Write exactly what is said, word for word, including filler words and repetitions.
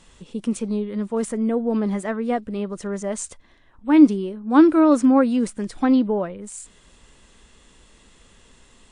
he continued in a voice that no woman has ever yet been able to resist. "Wendy, one girl is more use than twenty boys."